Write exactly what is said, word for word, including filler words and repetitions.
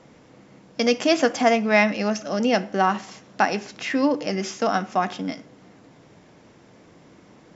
in the case of Telegram it was only a bluff but if true it is so unfortunate